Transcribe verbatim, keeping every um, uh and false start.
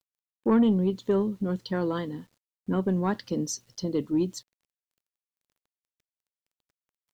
Born in Reidsville, North Carolina, Melvin Watkins attended Reidsville